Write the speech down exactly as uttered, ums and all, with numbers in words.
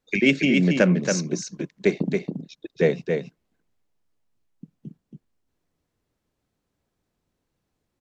كليفي متمس بس بالته ته دال دال